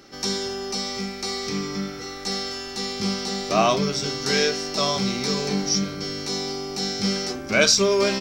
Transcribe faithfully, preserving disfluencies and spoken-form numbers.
If I was adrift on the ocean, a vessel in